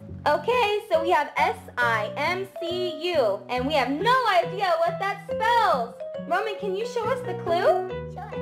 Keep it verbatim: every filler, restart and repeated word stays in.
Okay, so we have S I M C U, and we have no idea what that spells. Roman, can you show us the clue? Sure.